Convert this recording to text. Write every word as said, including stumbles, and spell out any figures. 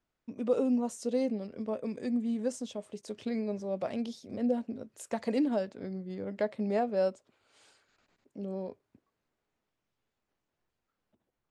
um über irgendwas zu reden und über, um irgendwie wissenschaftlich zu klingen und so. Aber eigentlich am Ende hat es gar keinen Inhalt irgendwie oder gar keinen Mehrwert. Nur,